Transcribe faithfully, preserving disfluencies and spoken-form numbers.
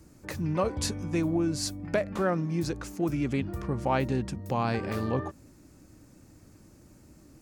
Note there was background music for the event provided by a local